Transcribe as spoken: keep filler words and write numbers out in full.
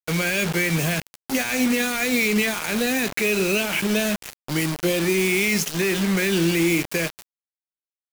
ما بينها، يا عيني يا عيني عليك الرحلة من باريس للمليتة.